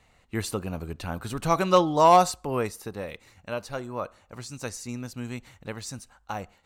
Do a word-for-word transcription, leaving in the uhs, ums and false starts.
you're still going to have a good time because we're talking The Lost Boys today. And I'll tell you what, ever since I seen this movie and ever since I